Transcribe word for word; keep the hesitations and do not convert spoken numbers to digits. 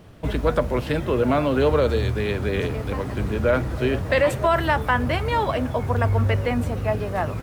Un cincuenta por ciento de mano de obra de, de, de, de actividad. Sí. ¿Pero es por la pandemia o, en, o por la competencia que ha llegado?